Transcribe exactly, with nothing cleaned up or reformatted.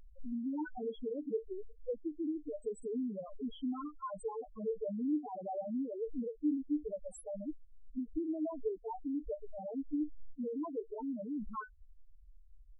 India परिषदेत होते एकीकडे प्रोफेसरनं उष्मा आजार आणि जमीन कारवायांमुळे मृत्यूमुखी पडत असताना विखुरलेल्या देशातील प्रतिकारांची सेना देताना भाग